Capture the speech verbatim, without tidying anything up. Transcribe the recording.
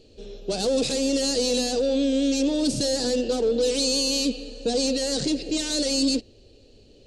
وأوحينا إلى أم موسى أن أرضعيه فإذا خفت عليه